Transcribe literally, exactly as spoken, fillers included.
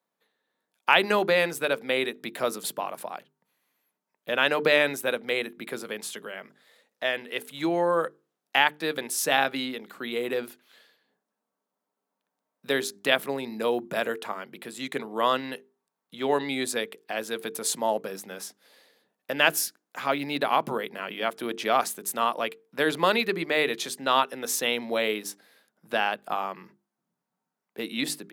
I know bands that have made it because of Spotify. And I know bands that have made it because of Instagram. And if you're active and savvy and creative, there's definitely no better time because you can run your music as if it's a small business. And that's how you need to operate now. You have to adjust. It's not like there's money to be made. It's just not in the same ways that um, it used to be.